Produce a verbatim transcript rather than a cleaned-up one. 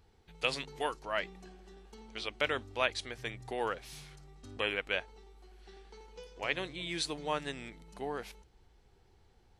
It doesn't work right. There's a better blacksmith in Gorif. Blah, blah, blah. Why don't you use the one in Gorif?